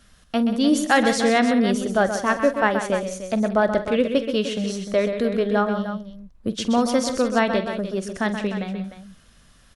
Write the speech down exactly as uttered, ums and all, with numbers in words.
And these are the ceremonies about sacrifices and about the purifications thereto belonging, which Moses provided for his countrymen.